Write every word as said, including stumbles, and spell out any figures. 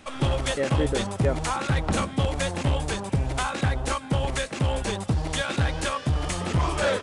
Yeah, three, two, go. I like to move it, move it. I like to move it, move it. You like to move it.